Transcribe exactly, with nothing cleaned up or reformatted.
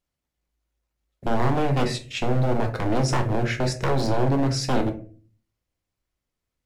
Um homem vestindo uma camisa roxa está usando uma siri.